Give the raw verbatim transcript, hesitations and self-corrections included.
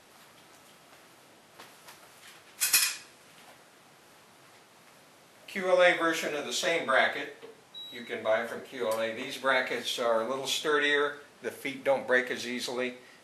Q L A version of the same bracket you can buy from Q L A. These brackets are a little sturdier, the feet don't break as easily.